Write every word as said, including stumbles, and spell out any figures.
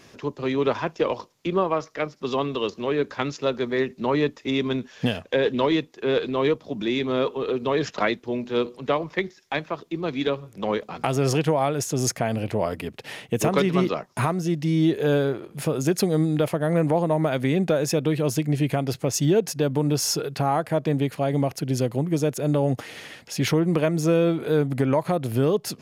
Legislaturperiode hat ja auch immer was ganz Besonderes. Neue Kanzler gewählt, neue Themen, ja. äh, neue, äh, neue Probleme, äh, neue Streitpunkte. Und darum fängt es einfach immer wieder neu an. Also das Ritual ist, dass es kein Ritual gibt. Jetzt so haben, Sie die, haben Sie die äh, Sitzung in der vergangenen Woche nochmal erwähnt. Da ist ja durchaus Signifikantes passiert. Der Bundestag hat den Weg freigemacht zu dieser Grundgesetzänderung, dass die Schuldenbremse äh, gelockert wird.